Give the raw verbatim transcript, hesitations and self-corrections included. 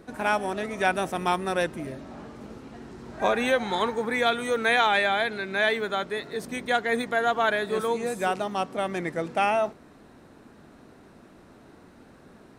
खराब होने की ज़्यादा संभावना रहती है। और ये मोहनकुफरी आलू जो नया आया है, नया ही बताते हैं, इसकी क्या कैसी पैदावार है? जो लोग ज़्यादा मात्रा में निकलता है।